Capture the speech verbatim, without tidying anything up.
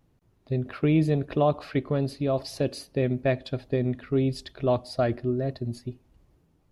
The increase in clock frequency offsets the impact of the increased clock cycle latency.